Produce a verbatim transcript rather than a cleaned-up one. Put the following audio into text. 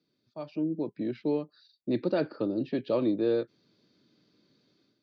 发生过，比如说你不太可能去找你的